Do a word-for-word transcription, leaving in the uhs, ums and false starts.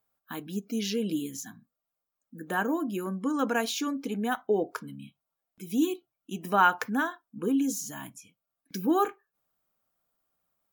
обитый железом. К дороге он был обращен тремя окнами. Дверь и два окна были сзади. Двор